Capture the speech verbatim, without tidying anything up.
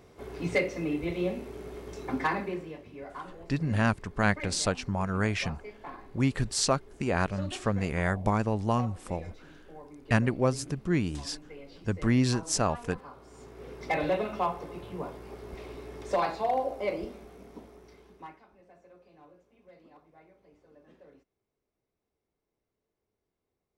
He said to me, Vivian, I'm kind of busy up here. I'm Didn't have to practice such moderation. We could suck the atoms from the air by the lungful, and it was the breeze, the breeze itself that... At eleven o'clock to pick you up. So I told Eddie, my accompanist, I said, okay, now let's be ready. I'll be by your place at eleven thirty.